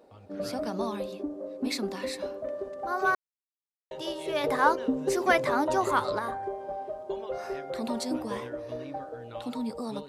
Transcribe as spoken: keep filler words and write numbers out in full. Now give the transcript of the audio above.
小感冒而已，没什么大事。妈妈，低血糖，吃块糖就好了。彤彤真乖，彤彤你饿了